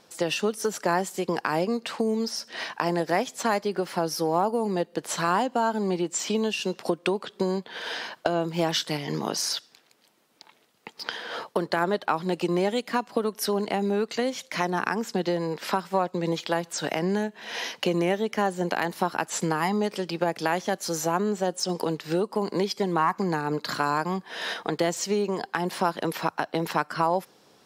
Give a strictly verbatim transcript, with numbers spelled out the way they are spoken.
Der Schutz des geistigen Eigentums, eine rechtzeitige Versorgung mit bezahlbaren medizinischen Produkten äh, herstellen muss. Und damit auch eine Generika-Produktion ermöglicht. Keine Angst, mit den Fachworten bin ich gleich zu Ende. Generika sind einfach Arzneimittel, die bei gleicher Zusammensetzung und Wirkung nicht den Markennamen tragen und deswegen einfach im, Ver- im Verkauf